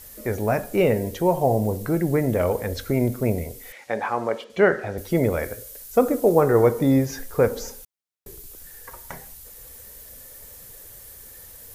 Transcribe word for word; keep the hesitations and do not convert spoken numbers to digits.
is let into a home with good window and screen cleaning, and how much dirt has accumulated. Some people wonder what these clips